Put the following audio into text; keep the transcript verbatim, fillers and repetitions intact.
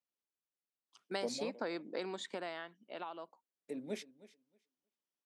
ماشي، طيب إيه المشكلة يعني، إيه العلاقة؟ المش